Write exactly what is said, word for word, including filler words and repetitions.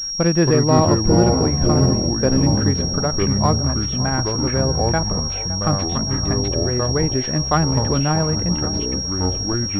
But it is a law of political economy that an increase in production augments the mass of available capital, consequently tends to raise wages and finally to annihilate interest.